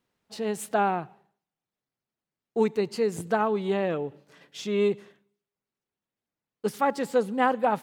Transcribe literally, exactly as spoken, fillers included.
acesta, uite ce îți dau eu, și îți face să-ți meargă